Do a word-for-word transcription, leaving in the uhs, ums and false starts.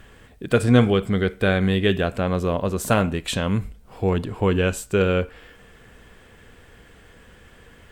Tehát, hogy nem volt mögötte még egyáltalán az a, az a szándék sem, hogy, hogy ezt